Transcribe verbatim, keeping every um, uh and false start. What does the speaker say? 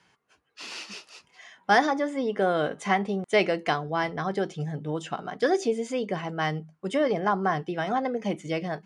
反正它就是一个餐厅，这个港湾，然后就停很多船嘛，就是其实是一个还蛮我觉得有点浪漫的地方，因为它那边可以直接看